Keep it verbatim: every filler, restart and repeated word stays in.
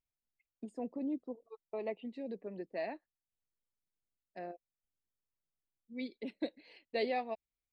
Ils sont connus pour euh, la culture de pommes de terre. Euh, oui, d'ailleurs.